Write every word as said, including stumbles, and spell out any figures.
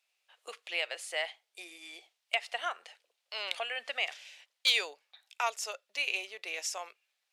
upplevelse i efterhand. Mm. Håller du inte med? Jo, alltså det är ju det som